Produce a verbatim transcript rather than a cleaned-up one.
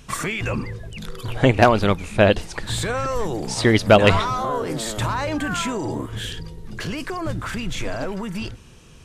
Feed them. I think that one's been overfed. He's got so, serious belly. Now it's time to choose. Click on a creature with the